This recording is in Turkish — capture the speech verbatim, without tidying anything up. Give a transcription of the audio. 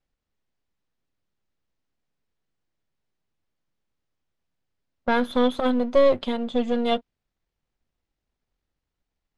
Ben son sahnede kendi çocuğunu